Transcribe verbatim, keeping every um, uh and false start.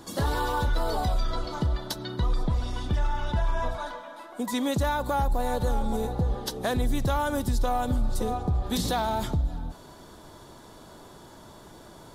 Intimate, I quite quiet than me. And if you tell me to start me, be shy.